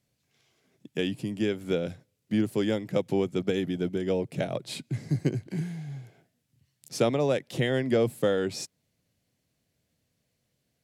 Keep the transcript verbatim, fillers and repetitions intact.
Yeah, you can give the beautiful young couple with the baby the big old couch. So I'm going to let Karen go first.